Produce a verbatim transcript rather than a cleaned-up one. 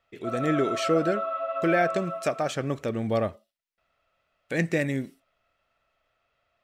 ودانيلو وشرودر كلياتهم تسعة عشر نقطة بالمباراة. فأنت يعني